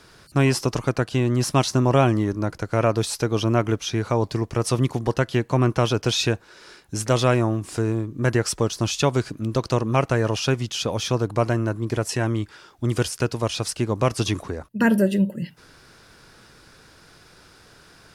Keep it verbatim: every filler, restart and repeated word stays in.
No jest to trochę takie niesmaczne moralnie jednak, taka radość z tego, że nagle przyjechało tylu pracowników, bo takie komentarze też się zdarzają w mediach społecznościowych. Doktor Marta Jaroszewicz, Ośrodek Badań nad Migracjami Uniwersytetu Warszawskiego. Bardzo dziękuję. Bardzo dziękuję.